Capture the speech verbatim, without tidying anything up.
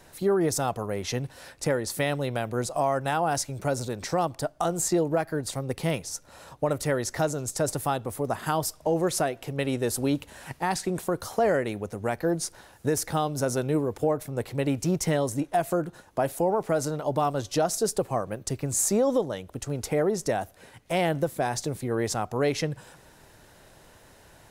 Furious operation. Terry's family members are now asking President Trump to unseal records from the case. One of Terry's cousins testified before the House Oversight Committee this week, asking for clarity with the records. This comes as a new report from the committee details the effort by former President Obama's Justice Department to conceal the link between Terry's death and the Fast and Furious operation.